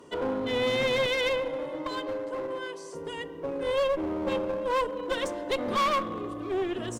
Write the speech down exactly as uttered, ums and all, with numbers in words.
Wann tröstet mich, wenn Mundes, wie kommt müdes